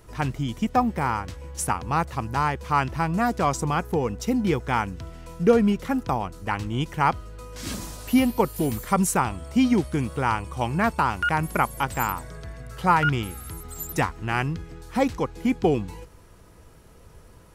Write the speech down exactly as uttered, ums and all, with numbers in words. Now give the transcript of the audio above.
ทันทีที่ต้องการสามารถทำได้ผ่านทางหน้าจอสมาร์ทโฟนเช่นเดียวกันโดยมีขั้นตอนดังนี้ครับเพียงกดปุ่มคำสั่งที่อยู่กึ่งกลางของหน้าต่างการปรับอากาศ Climate จากนั้นให้กดที่ปุ่ม